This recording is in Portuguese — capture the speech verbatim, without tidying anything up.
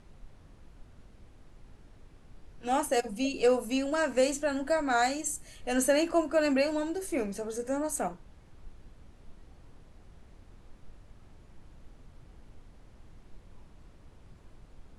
Nossa, eu vi, eu vi uma vez pra nunca mais. Eu não sei nem como que eu lembrei o nome do filme, só pra você ter uma noção.